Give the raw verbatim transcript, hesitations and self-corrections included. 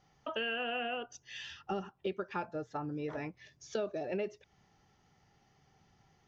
it. Uh, apricot does sound amazing. So good. And it's